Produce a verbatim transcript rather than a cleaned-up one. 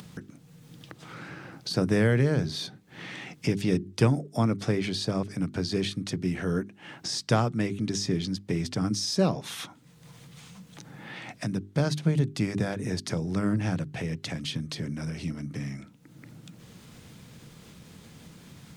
So there it is. If you don't want to place yourself in a position to be hurt, stop making decisions based on self. And the best way to do that is to learn how to pay attention to another human being.